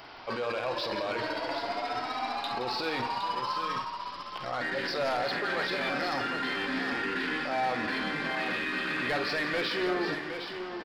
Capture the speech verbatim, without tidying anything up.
I'll be able to help somebody. We'll see. We'll see. All right, that's uh, that's pretty much it for now. Um, you got the same issue.